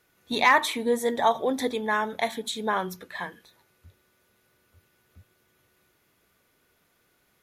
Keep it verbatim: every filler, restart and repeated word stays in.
Die Erdhügel sind auch unter dem Namen Effigy Mounds bekannt.